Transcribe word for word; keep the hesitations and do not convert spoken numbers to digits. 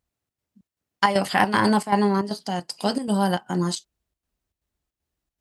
أيوه فعلًا أنا فعلًا عندي اقت اعتقاد اللي هو لأ أنا هاش